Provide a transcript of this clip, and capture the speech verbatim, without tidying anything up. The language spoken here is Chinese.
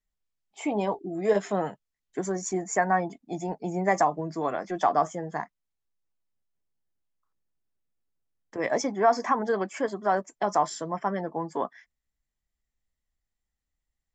去年五月份，就是其实相当于已经已经在找工作了，就找到现在。对，而且主要是他们这个确实不知道要找什么方面的工作。